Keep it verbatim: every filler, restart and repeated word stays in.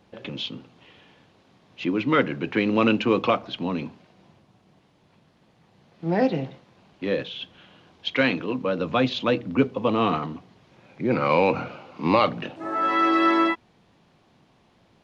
Atkinson. She was murdered between one and two o'clock this morning. Murdered? Yes. Strangled by the vice-like grip of an arm. You know, mugged.